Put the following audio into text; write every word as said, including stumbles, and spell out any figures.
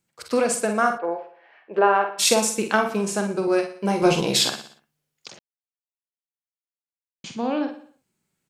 Które z tematów dla Shasti Anfinsen były najważniejsze? Manchmal